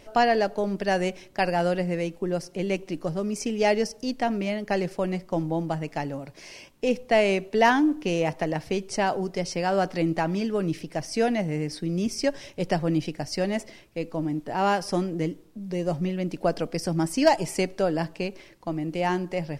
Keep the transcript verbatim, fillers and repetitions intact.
para la compra de cargadores de vehículos eléctricos domiciliarios y también calefones con bombas de calor. Este plan, que hasta la fecha U T E ha llegado a treinta mil bonificaciones desde su inicio, estas bonificaciones que comentaba son de, de dos mil veinticuatro pesos masiva, excepto las que comenté antes,